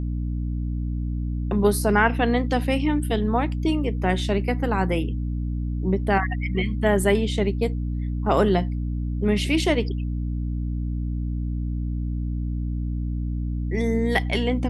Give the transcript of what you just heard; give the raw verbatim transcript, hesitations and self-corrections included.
بص، انا عارفة ان انت فاهم في الماركتينج بتاع الشركات العادية، بتاع ان انت زي شركات. هقول لك، مش في شركات. لا، اللي انت